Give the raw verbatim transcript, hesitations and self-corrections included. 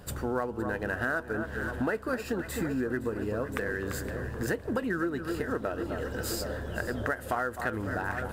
It's probably not going to happen. My question to everybody out there is, does anybody really care about any of this? Uh, Brett Favre coming back,